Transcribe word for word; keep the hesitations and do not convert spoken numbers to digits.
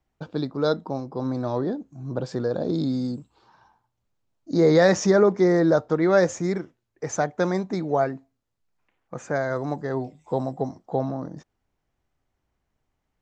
las películas con, con mi novia brasilera y, y ella decía lo que el actor iba a decir exactamente igual. O sea, como que, uh, como, como, como.